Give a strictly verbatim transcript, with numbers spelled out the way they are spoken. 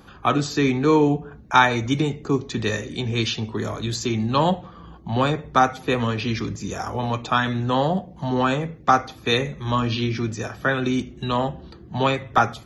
How to say no, I didn't cook today in Haitian Creole. You say non, moi pas fait manger jodi a. One more time, non, moi pas fait manger jodi a. Finally, non, moi pas